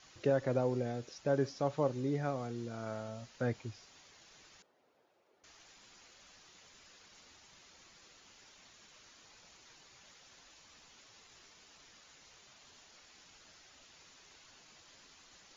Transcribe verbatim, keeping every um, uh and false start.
كده كدولة تستاهل السفر ليها ولا فاكس؟